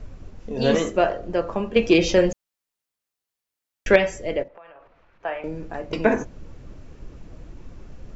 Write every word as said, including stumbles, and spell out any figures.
Yes, it? But the complications, stress at that point of time, I think. Depends.